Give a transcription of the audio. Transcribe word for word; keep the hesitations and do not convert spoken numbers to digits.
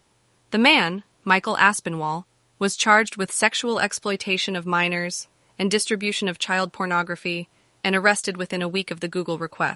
The man, Michael Aspinwall, was charged with sexual exploitation of minors and distribution of child pornography and arrested within a week of the Google request.